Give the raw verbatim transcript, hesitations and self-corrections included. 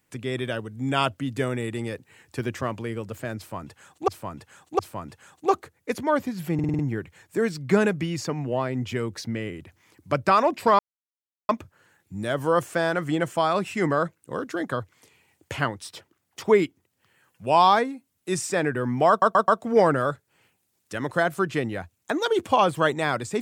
investigated. I would not be donating it to the Trump Legal Defense Fund. Let's fund. Let's fund. Look, it's Martha's Vineyard. There's gonna be some wine jokes made. But Donald Trump, never a fan of venophile humor or a drinker, pounced. Tweet. Why is Senator Mark, Mark, Mark Warner, Democrat Virginia, and let me pause right now to say